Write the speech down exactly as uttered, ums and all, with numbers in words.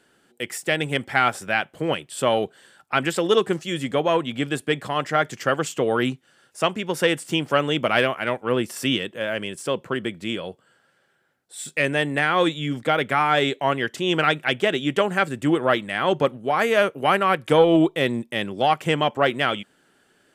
extending him past that point. So I'm just a little confused. You go out, you give this big contract to Trevor Story. Some people say it's team friendly, but I don't I don't really see it. I mean, it's still a pretty big deal. And then now you've got a guy on your team, and I, I get it. You don't have to do it right now, but why uh, why not go and, and lock him up right now? You,